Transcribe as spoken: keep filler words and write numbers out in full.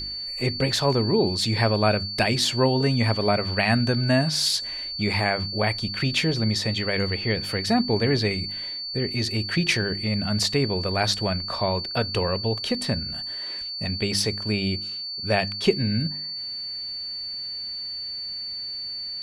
it breaks all the rules. You have a lot of dice rolling, you have a lot of randomness, you have wacky creatures. Let me send you right over here. For example, there is a there is a creature in Unstable, the last one, called Adorable Kitten. And basically that kitten